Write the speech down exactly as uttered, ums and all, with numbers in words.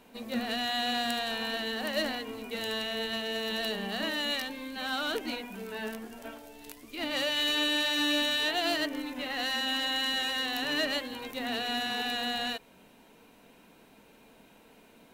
Gel gel naz etme, gel gel gel.